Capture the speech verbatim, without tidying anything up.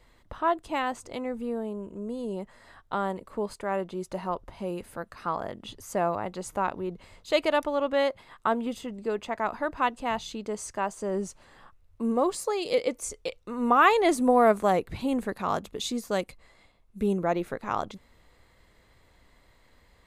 podcast interviewing me on cool strategies to help pay for college. So I just thought we'd shake it up a little bit. Um, you should go check out her podcast. She discusses mostly, it, it's, it, mine is more of like paying for college, but she's like being ready for college.